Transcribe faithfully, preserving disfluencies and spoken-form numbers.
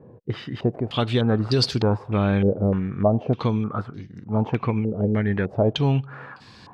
Ich, ich hätte gefragt, wie analysierst du das? Weil ähm, manche kommen, also manche kommen einmal in der Zeitung